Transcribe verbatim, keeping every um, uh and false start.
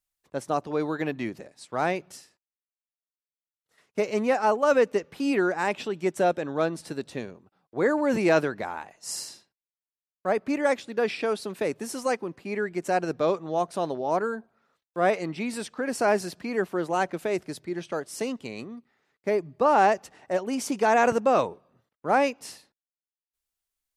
That's not the way we're going to do this, right? Okay, and yet I love it that Peter actually gets up and runs to the tomb. Where were the other guys? Right? Peter actually does show some faith. This is like when Peter gets out of the boat and walks on the water, right? And Jesus criticizes Peter for his lack of faith because Peter starts sinking. Okay, but at least he got out of the boat, right?